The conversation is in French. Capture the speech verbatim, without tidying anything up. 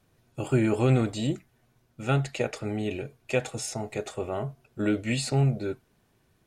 Rue Renaudy, vingt-quatre mille quatre cent quatre-vingts Le Buisson-de-